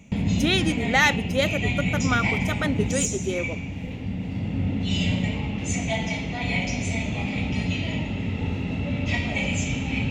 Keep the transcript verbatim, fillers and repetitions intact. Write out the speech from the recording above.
jeeɗiɗi laabi jeetati tottatma ko caɓanɗe joyi e jeegom